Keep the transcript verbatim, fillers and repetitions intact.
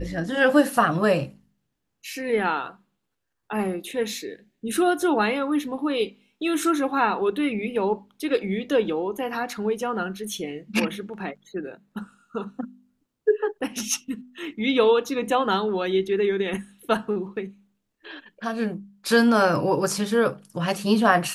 是啊，就是会反胃。是呀，哎，确实，你说这玩意儿为什么会？因为说实话，我对鱼油这个鱼的油，在它成为胶囊之前，我是不排斥的。但是鱼油这个胶囊，我也觉得有点反胃。它是真的，我我其实我还挺喜欢吃